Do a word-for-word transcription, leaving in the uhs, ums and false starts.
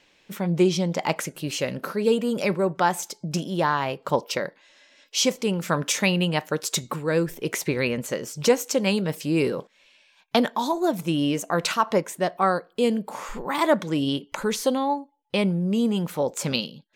from vision to execution, creating a robust D E I culture, shifting from training efforts to growth experiences, just to name a few. And all of these are topics that are incredibly personal and meaningful to me.